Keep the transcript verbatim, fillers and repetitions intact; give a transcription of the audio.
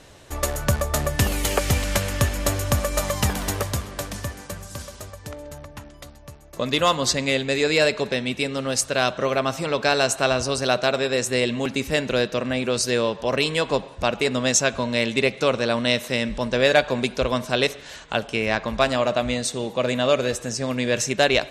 Continuamos en el Mediodía de COPE emitiendo nuestra programación local hasta las dos de la tarde desde el Multicentro de Torneiros de O Porriño, compartiendo mesa con el director de la UNED en Pontevedra, con Víctor González, al que acompaña ahora también su coordinador de extensión universitaria.